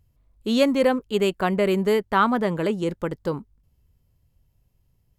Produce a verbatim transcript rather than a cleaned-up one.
இயந்திரம் இதைக் கண்டறிந்து தாமதங்களை ஏற்படுத்தும்.